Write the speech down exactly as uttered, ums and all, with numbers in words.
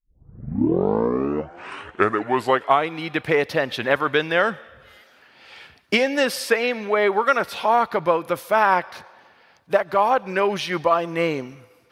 And it was like, I need to pay attention. Ever been there? In this same way, we're going to talk about the fact that God knows you by name.